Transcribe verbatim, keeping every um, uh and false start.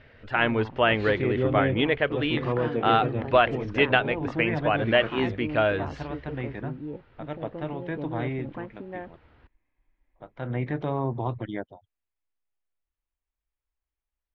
Time was playing regularly for Bayern Munich, I believe, uh, but did not make the Spain squad, and that is because पत्थर नहीं थे तो बहुत बढ़िया था।